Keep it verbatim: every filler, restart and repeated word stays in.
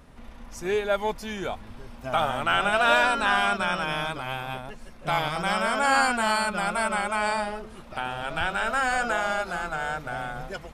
C'est l'aventure.